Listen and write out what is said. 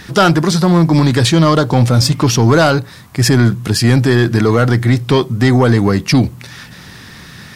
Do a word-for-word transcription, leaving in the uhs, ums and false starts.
Por eso estamos en comunicación ahora con Francisco Sobral, que es el presidente del Hogar de Cristo de Gualeguaychú.